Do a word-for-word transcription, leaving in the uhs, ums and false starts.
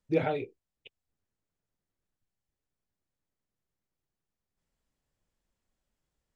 دي حقيقة.